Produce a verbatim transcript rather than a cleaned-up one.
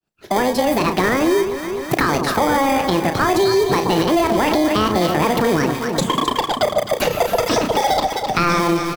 Oranges that have gone to college for anthropology, but then ended up working at a Forever twenty-one. um...